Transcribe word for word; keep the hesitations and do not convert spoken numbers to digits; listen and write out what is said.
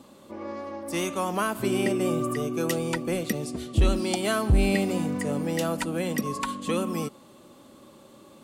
Take all my feelings, take away impatience. Show me I'm winning, tell me how to win this. Show me.